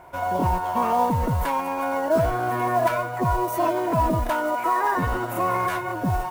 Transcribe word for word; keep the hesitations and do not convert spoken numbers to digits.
อยากให้เธอรู้ว่ารักของฉันนั้นเป็นของเธอ